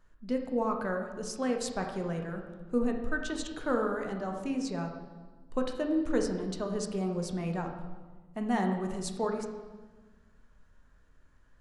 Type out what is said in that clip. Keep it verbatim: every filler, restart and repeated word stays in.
Dick Walker, the slave speculator, who had purchased Kerr and Althesia, put them in prison until his gang was made up, and then, with his forty...